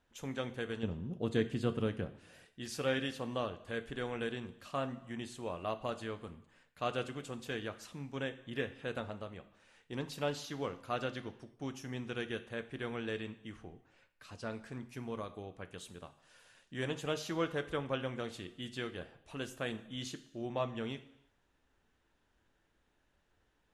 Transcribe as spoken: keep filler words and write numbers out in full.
총장 대변인은 어제 기자들에게 이스라엘이 전날 대피령을 내린 칸 유니스와 라파 지역은 가자지구 전체의 약 삼분의 일에 해당한다며 이는 지난 시월 가자지구 북부 주민들에게 대피령을 내린 이후 가장 큰 규모라고 밝혔습니다. 유엔은 지난 시월 대피령 발령 당시 이 지역에 팔레스타인 이십오만 명이